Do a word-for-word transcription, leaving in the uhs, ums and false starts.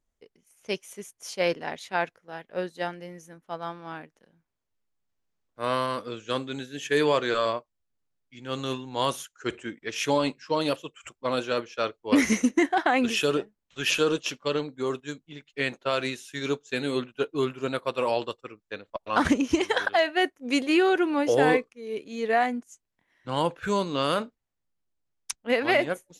e, seksist şeyler, şarkılar. Özcan Deniz'in falan vardı. Ha, Özcan Deniz'in şey var ya. İnanılmaz kötü. Ya şu an şu an yapsa tutuklanacağı bir şarkı var. Dışarı Hangisi? dışarı çıkarım gördüğüm ilk entariyi sıyırıp seni öldüre- öldürene kadar aldatırım seni falan Ay, diyor böyle. evet biliyorum o O şarkıyı. İğrenç. ne yapıyorsun lan? Evet. Manyak mısın?